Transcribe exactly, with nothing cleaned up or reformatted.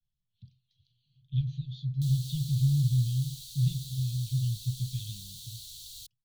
La force politique du mouvement décroît durant cette période.